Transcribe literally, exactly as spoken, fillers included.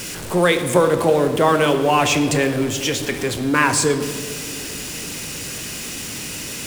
great vertical, or Darnell Washington, who's just like this massive